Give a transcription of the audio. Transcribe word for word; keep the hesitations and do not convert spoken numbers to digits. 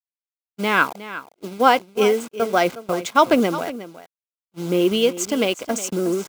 Now, what is the life coach helping them with? Maybe it's to make a smooth